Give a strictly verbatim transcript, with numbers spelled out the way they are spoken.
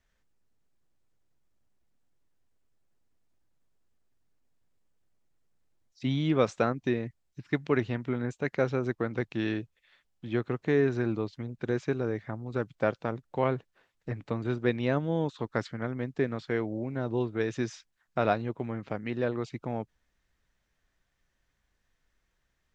Sí, bastante. Es que, por ejemplo, en esta casa se cuenta que yo creo que desde el dos mil trece la dejamos de habitar tal cual. Entonces veníamos ocasionalmente, no sé, una, dos veces al año como en familia, algo así como